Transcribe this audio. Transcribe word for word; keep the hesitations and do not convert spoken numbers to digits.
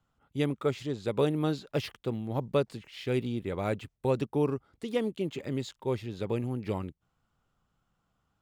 یٔمۍ کٲشرِ زبٲنۍ منٛز عشق تہٕ محبتٕچ شٲعری رواج پٲدٕ کوٚر تہٕ ییٚمہِ کِنۍ چھِ أمِس کٲشرِ زبٲنۍ ہُنٛد جان